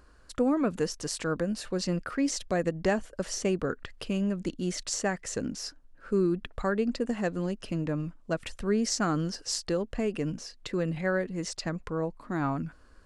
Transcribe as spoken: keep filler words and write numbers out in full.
storm of this disturbance was increased by the death of Sabert, king of the East Saxons, who, departing to the heavenly kingdom, left three sons, still pagans, to inherit his temporal crown.